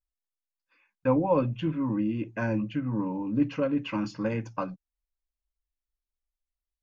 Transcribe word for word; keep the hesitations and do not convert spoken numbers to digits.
The word Juvuri and Juvuru literally translate as